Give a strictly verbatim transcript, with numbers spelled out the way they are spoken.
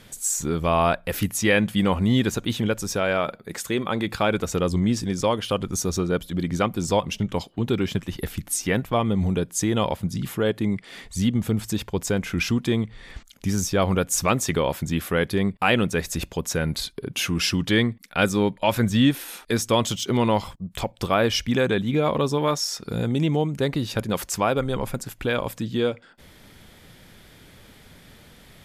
Es war effizient wie noch nie. Das habe ich ihm letztes Jahr ja extrem angekreidet, dass er da so mies in die Saison gestartet ist, dass er selbst über die gesamte Saison im Schnitt doch unterdurchschnittlich effizient war mit einem hundertzehner Offensivrating, siebenundfünfzig Prozent True Shooting. Dieses Jahr hundertzwanziger Offensivrating, einundsechzig Prozent True Shooting. Also offensiv ist Doncic immer noch Top drei Spieler der Liga oder sowas. Äh, Minimum, denke ich. Ich hatte ihn auf zwei bei mir im Offensive Player of the Year.